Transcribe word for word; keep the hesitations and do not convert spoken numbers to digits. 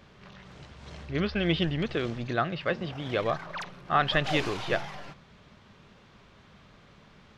Wir müssen nämlich in die Mitte irgendwie gelangen. Ich weiß nicht wie, aber... Ah, anscheinend hier durch, ja.